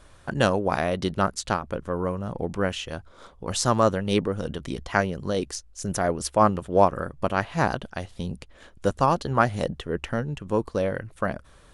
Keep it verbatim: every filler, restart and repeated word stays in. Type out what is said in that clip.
know why I did not stop at Verona or Brescia or some other neighborhood of the Italian lakes, since I was fond of water, but I had, I think, the thought in my head to return to Vauclaire in France.